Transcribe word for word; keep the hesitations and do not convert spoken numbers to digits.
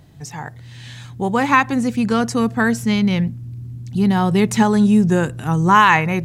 It's hard. Well, what happens if you go to a person and, you know, they're telling you the a lie and they